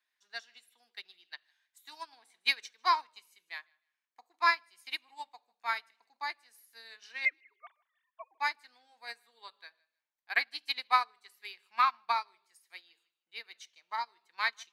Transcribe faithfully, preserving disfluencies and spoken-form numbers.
Даже рисунка не видно. Все носит. Девочки, балуйте себя. Покупайте серебро, покупайте, покупайте жемчуг, покупайте новое золото. Родители, балуйте своих, мам, балуйте своих. Девочки, балуйте, мальчики.